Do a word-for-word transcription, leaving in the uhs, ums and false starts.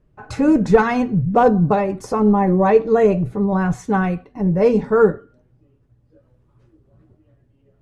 Two giant bug bites on my right leg from last night, and they hurt.